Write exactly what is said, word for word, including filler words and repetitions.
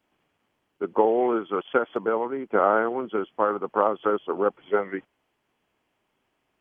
The goal is accessibility to Iowans as part of the process of representing